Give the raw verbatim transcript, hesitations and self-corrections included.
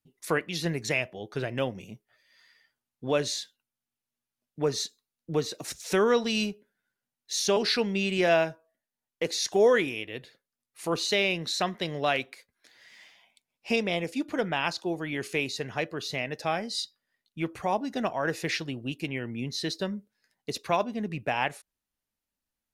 for just an example, because I know me, was was was thoroughly social media excoriated for saying something like, hey man, if you put a mask over your face and hyper sanitize, you're probably going to artificially weaken your immune system. It's probably going to be bad.